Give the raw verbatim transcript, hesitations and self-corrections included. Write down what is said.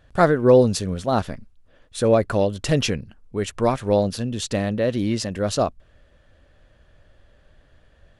Private Rowlandson was laughing, so I called attention, which brought Rowlandson to stand at ease and dress up.